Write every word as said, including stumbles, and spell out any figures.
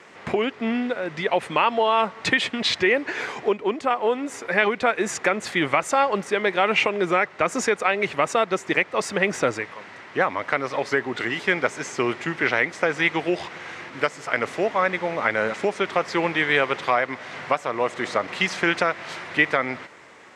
Pulten, die auf Marmortischen stehen. Und unter uns, Herr Rüther, ist ganz viel Wasser. Und Sie haben ja gerade schon gesagt, das ist jetzt eigentlich Wasser, das direkt aus dem Hengstersee kommt. Ja, man kann das auch sehr gut riechen. Das ist so typischer Hengsterseegeruch. Das ist eine Vorreinigung, eine Vorfiltration, die wir hier betreiben. Wasser läuft durch Sand-Kiesfilter, geht dann